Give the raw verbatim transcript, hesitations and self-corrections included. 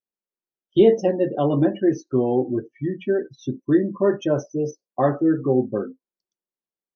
He attended elementary school with future Supreme Court Justice Arthur Goldberg.